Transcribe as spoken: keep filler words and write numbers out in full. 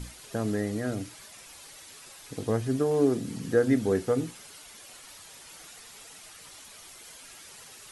Também, ah, eu gosto do de de boi, sabe?